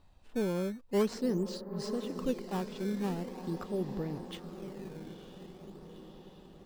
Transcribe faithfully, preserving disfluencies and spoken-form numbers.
For or since such a quick action had in Cold Branch.